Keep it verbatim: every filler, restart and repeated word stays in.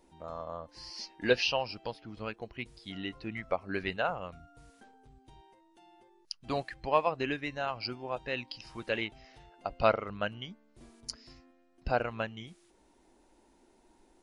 Ben, l'œuf change, je pense que vous aurez compris qu'il est tenu par le vénard. Donc pour avoir des levénards, je vous rappelle qu'il faut aller à Parmanie. Parmanie.